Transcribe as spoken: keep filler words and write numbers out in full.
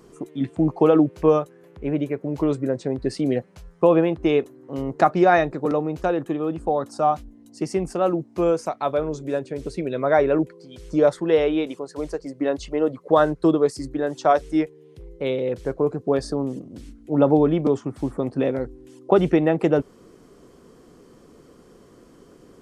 il full con la loop e vedi che comunque lo sbilanciamento è simile. Poi ovviamente mh, capirai anche con l'aumentare il tuo livello di forza, se senza la loop sa- avrai uno sbilanciamento simile, magari la loop ti tira su lei e di conseguenza ti sbilanci meno di quanto dovresti sbilanciarti eh, per quello che può essere un, un lavoro libero sul full front lever. Qua dipende anche dal